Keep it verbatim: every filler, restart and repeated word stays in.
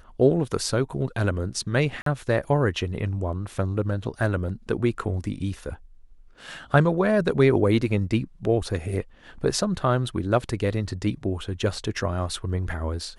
all of the so-called elements may have their origin in one fundamental element that we call the ether. I'm aware that we are wading in deep water here, but sometimes we love to get into deep water just to try our swimming powers.